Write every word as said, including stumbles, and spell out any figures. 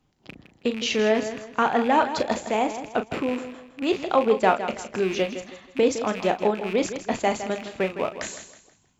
Insurers are allowed to assess, approve with or without exclusions based on their own risk assessment frameworks.